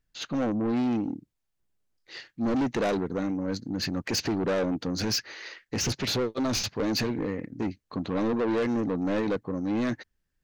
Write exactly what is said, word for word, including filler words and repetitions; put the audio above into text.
Es como muy, no literal, ¿verdad? No es, no- sino que es figurado. Entonces, estas personas pueden ser, eh, de- controlando el gobierno, los medios, la economía,